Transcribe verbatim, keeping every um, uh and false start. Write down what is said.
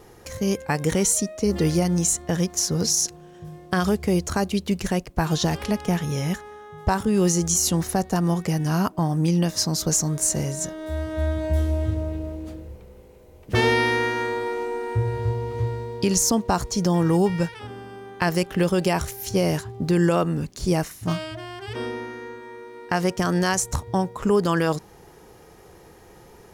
créé à Grécité de Yannis Ritsos, un recueil traduit du grec par Jacques Lacarrière, paru aux éditions Fata Morgana en mille neuf cent soixante-seize. Ils sont partis dans l'aube, avec le regard fier de l'homme qui a faim, avec un astre enclos dans leur